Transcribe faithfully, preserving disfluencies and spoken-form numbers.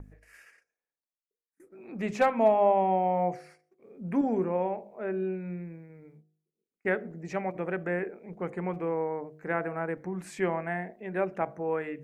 diciamo, duro, ehm, che diciamo dovrebbe in qualche modo creare una repulsione, in realtà poi